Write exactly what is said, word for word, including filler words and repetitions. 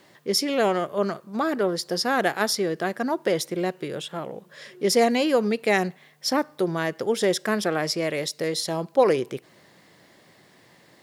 Ja silloin on, on mahdollista saada asioita aika nopeasti läpi, jos haluaa. Ja sehän ei ole mikään sattuma, että useissa kansalaisjärjestöissä on poliitikko.